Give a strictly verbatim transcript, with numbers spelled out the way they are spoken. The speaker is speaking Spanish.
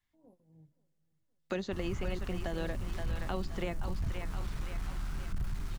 Por eso le dicen el tentador austriaco.